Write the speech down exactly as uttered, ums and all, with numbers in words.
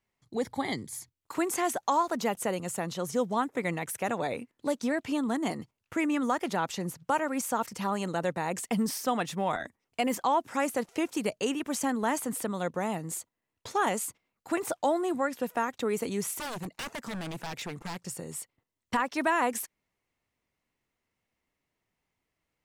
with Quince. Quince has all the jet-setting essentials you'll want for your next getaway, like European linen, premium luggage options, buttery soft Italian leather bags, and so much more. And is all priced at fifty to eighty percent less than similar brands. Plus, Quince only works with factories that use safe and ethical manufacturing practices. Pack your bags